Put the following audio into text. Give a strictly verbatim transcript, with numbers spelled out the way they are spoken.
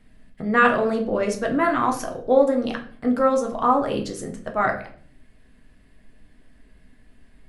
and not only boys but men also, old and young, and girls of all ages into the bargain.